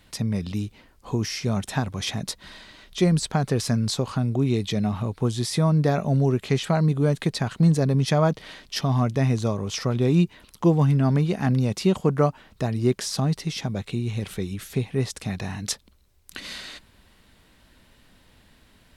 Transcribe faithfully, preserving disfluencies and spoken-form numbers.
ملی هوشیارتر باشد. جیمز پاترسون، سخنگوی جناح اپوزیسیون در امور کشور، میگوید که تخمین زده می شود چهارده هزار استرالیایی گواهینامه امنیتی خود را در یک سایت شبکه حرفه‌ای فهرست کردند.